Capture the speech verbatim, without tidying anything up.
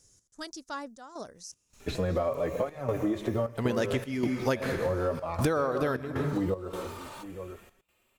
twenty-five dollars. Recently about like, oh yeah, like we used to go. I mean, like if you like, order a box. There are there are new. We'd order. We'd order.